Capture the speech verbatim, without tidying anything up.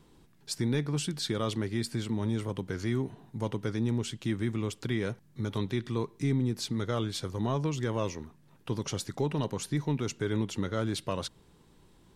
Στην έκδοση της Ιεράς Μεγίστης Μονής Βατοπεδίου, Βατοπεδινή Μουσική Βίβλος τρία, με τον τίτλο «Ύμνη της Μεγάλης Εβδομάδος», διαβάζουμε το δοξαστικό των αποστήχων του εσπερινού της Μεγάλης Παρασκευής.